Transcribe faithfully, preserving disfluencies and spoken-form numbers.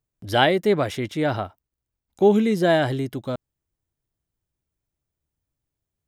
जायते भाशेचीं आहा. कोहली जाय आहली तुका?